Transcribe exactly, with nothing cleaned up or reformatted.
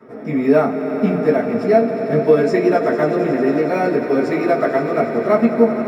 actividad interagencial, en poder seguir atacando minería ilegal, en poder seguir atacando narcotráfico.